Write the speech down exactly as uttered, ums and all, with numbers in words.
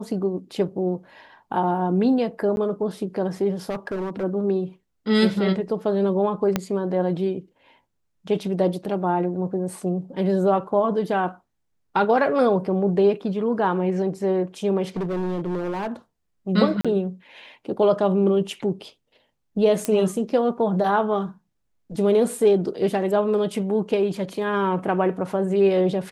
consigo, tipo, a minha cama, eu não consigo que ela seja só cama para dormir. Eu sempre Uhum. estou fazendo alguma coisa em cima dela de, de atividade de trabalho, alguma coisa assim. Às vezes eu acordo já. Agora não, que eu mudei aqui de lugar, mas antes eu tinha uma escrivaninha do meu lado, um Uhum. banquinho, que eu colocava meu notebook. E assim, Sim. assim que eu acordava de manhã cedo, eu já ligava meu notebook, aí já tinha trabalho para fazer, eu já